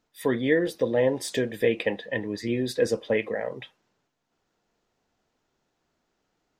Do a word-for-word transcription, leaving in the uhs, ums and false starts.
For years the land stood vacant and was used as a playground.